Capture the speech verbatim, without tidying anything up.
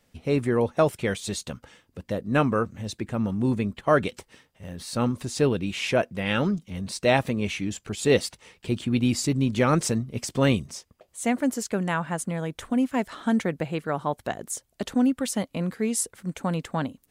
behavioral healthcare system, but that number has become a moving target as some facilities shut down and staffing issues persist. K Q E D's Sydney Johnson explains. San Francisco now has nearly twenty-five hundred behavioral health beds, a twenty percent increase from twenty twenty.